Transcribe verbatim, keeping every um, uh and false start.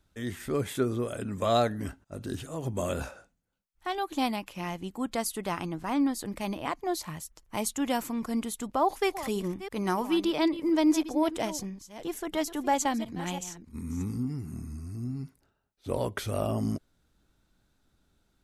Ich fürchte, so einen Wagen hatte ich auch mal. Hallo, kleiner Kerl, wie gut, dass du da eine Walnuss und keine Erdnuss hast. Weißt du, davon könntest du Bauchweh kriegen. Genau wie die Enten, wenn sie Brot essen. Die fütterst du besser mit Mais. Mm, sorgsam